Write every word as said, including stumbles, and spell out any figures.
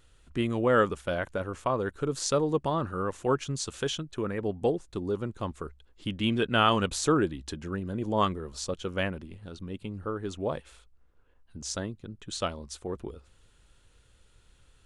being aware of the fact that her father could have settled upon her a fortune sufficient to enable both to live in comfort. He deemed it now an absurdity to dream any longer of such a vanity as making her his wife, and sank into silence forthwith.